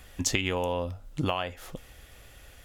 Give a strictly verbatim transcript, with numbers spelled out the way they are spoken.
into your life.